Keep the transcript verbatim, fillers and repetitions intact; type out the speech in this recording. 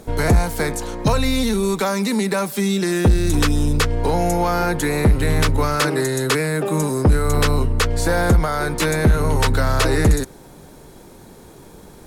Perfect, only you can give me that feeling. Oh, I drink, drink, one day, very cool, yo. Say, man,